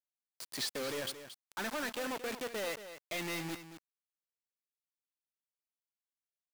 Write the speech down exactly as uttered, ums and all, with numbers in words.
της θεωρίας. Αν έχω ένα κέρμα που έρχεται